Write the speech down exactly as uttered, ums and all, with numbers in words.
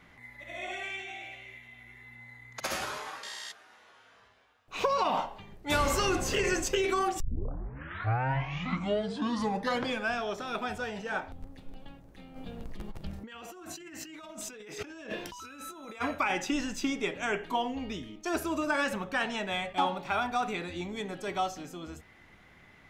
嚯，秒速七十七公尺！七公尺是什么概念？来，我稍微换算一下，秒速七十七公尺，也就是时速两百七十七点二公里。这个速度大概什么概念呢？哎，我们台湾高铁的营运的最高时速是。